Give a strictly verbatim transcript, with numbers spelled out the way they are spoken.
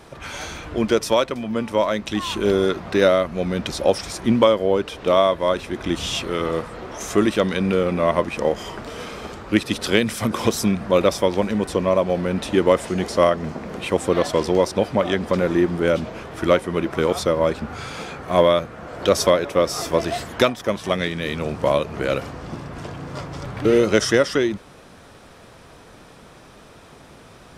Und der zweite Moment war eigentlich äh, der Moment des Aufstiegs in Bayreuth. Da war ich wirklich äh, völlig am Ende und da habe ich auch richtig Tränen vergossen, weil das war so ein emotionaler Moment hier bei Phönixhagen. Ich hoffe, dass wir sowas nochmal irgendwann erleben werden, vielleicht wenn wir die Playoffs erreichen. Aber das war etwas, was ich ganz, ganz lange in Erinnerung behalten werde. Äh, Recherche